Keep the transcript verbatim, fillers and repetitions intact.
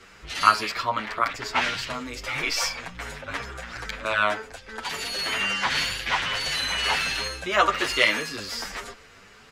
as is common practice, I understand, these days. uh, yeah, look at this game. This is